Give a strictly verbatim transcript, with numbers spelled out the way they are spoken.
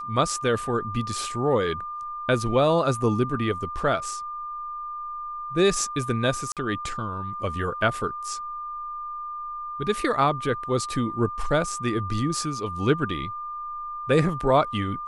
must therefore be destroyed, as well as the liberty of the press. This is the necessary term of your efforts. But if your object was to repress the abuses of liberty, they have brought you